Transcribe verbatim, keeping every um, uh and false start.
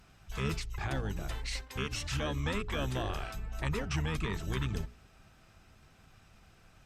It's paradise. It's Jamaica, man. And Air Jamaica is waiting to